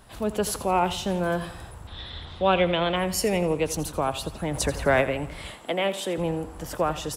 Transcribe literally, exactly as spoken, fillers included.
with the squash and the watermelon. I'm assuming we'll get some squash. The plants are thriving. And actually, I mean, the squash is